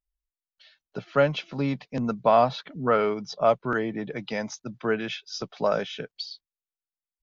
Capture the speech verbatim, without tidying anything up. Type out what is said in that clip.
The French fleet in the Basque Roads operated against the British supply ships.